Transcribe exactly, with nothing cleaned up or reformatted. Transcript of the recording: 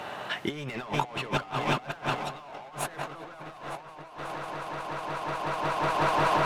いいねの高評価